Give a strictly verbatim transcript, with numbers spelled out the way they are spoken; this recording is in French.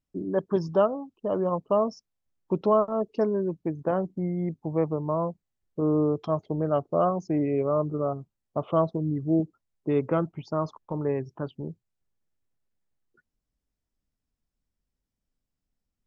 les présidents qu'il y a eu en France, pour toi, quel est le président qui pouvait vraiment euh, transformer la France et rendre la, la France au niveau des grandes puissances comme les États-Unis?